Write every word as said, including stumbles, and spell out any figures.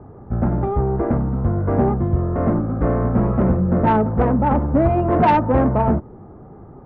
About Grandpa, sing about Grandpa.